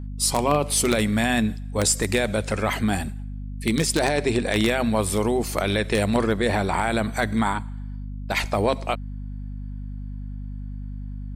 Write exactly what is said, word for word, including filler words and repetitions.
صلاة سليمان واستجابة الرحمن. في مثل هذه الأيام والظروف التي يمر بها العالم أجمع تحت وطأة